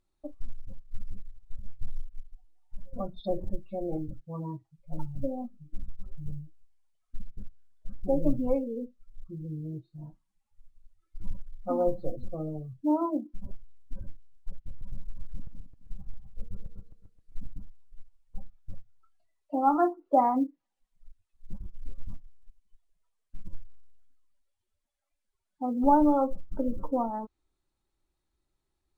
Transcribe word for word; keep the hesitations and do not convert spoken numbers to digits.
Pode ser pequeno before I come. Yeah. Mm-hmm. They can hear you. You can use that. Oh, wait, so it's going on. No. Come on, let's dance. There's one little pretty corner.